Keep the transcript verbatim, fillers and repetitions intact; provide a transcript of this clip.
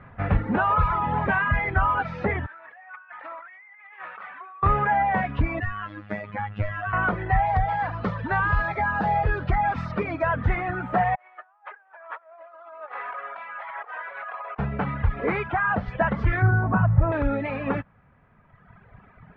生かした中